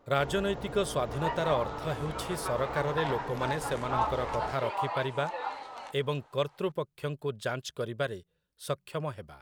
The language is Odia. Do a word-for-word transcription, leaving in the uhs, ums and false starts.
ରାଜନୈତିକ ସ୍ୱାଧୀନତାର ଅର୍ଥ ହେଉଛି ସରକାରରେ ଲୋକମାନେ ସେମାନଙ୍କର କଥା ରଖିପାରିବା ଏବଂ କର୍ତ୍ତୃପକ୍ଷଙ୍କୁ ଯାଞ୍ଚ କରିବାରେ ସକ୍ଷମ ହେବା ।